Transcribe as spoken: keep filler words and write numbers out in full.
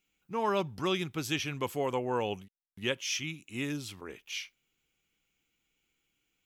nor a brilliant position before the world, yet she is rich.